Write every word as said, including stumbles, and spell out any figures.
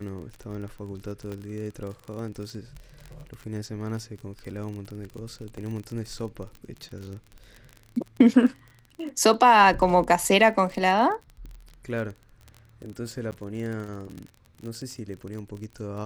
Bueno, estaba en la facultad todo el día y trabajaba, entonces los fines de semana se congelaba un montón de cosas. Tenía un montón de sopa hecha ya. ¿Sopa como casera congelada? Claro. Entonces la ponía, no sé si le ponía un poquito de